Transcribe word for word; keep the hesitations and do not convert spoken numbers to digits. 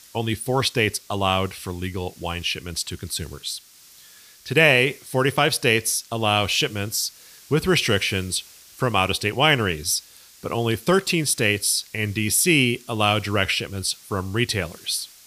only four states allowed for legal wine shipments to consumers. Today, forty-five states allow shipments with restrictions from out-of-state wineries, but only thirteen states and D C allow direct shipments from retailers.